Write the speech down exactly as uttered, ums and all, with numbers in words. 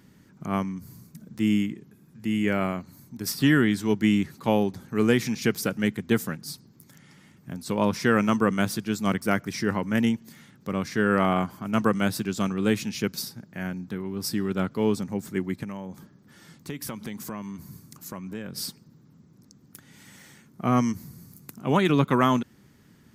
Um, the the uh, the series will be called Relationships That Make a Difference. And so I'll share a number of messages, not exactly sure how many, but I'll share uh, a number of messages on relationships, and uh, we'll see where that goes, and hopefully we can all take something from, from this. Um, I want you to look around.